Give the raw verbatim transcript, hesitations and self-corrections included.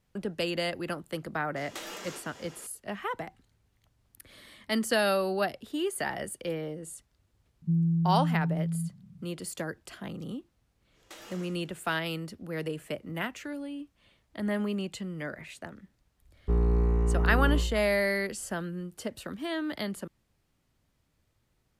debate it. We don't think about it. It's not, it's a habit. And so what he says is all habits need to start tiny, and we need to find where they fit naturally, and then we need to nourish them. So I want to share some tips from him and some